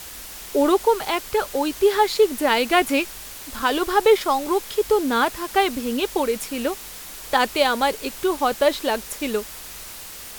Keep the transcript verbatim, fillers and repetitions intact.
ওরকম একটা ঐতিহাসিক জায়গা যে ভালোভাবে সংরক্ষিত না থাকায় ভেঙে পড়েছিল, তাতে আমার একটু হতাশ লাগছিল।